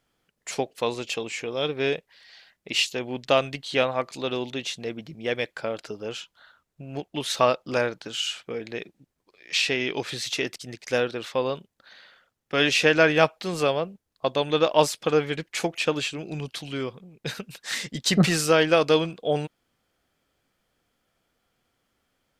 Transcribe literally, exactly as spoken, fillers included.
Çok fazla çalışıyorlar ve işte bu dandik yan hakları olduğu için ne bileyim yemek kartıdır, mutlu saatlerdir, böyle şey ofis içi etkinliklerdir falan. Böyle şeyler yaptığın zaman adamlara az para verip çok çalışırım unutuluyor. İki pizzayla adamın on